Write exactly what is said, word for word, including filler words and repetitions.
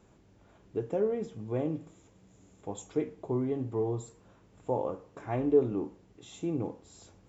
the terrorist went for straight Korean bros for a kinder look she notes